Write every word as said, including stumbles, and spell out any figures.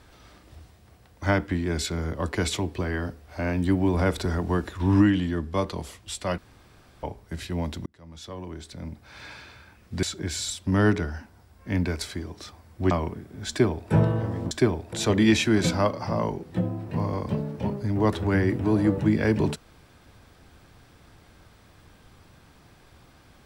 happy as an orchestral player, and you will have to have work really your butt off start if you want to become a soloist. And this is murder in that field. Now, still, I mean, still. So the issue is how, how uh, in what way will you be able to